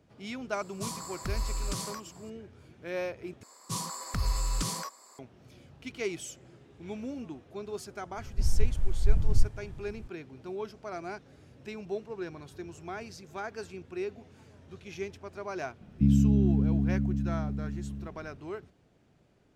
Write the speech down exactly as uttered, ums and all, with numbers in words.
E um dado muito importante é que nós estamos com... É, em... O que, que é isso? No mundo, quando você está abaixo de seis por cento, você está em pleno emprego. Então hoje o Paraná tem um bom problema, nós temos mais vagas de emprego do que gente para trabalhar. Isso é o recorde da, da Agência do Trabalhador.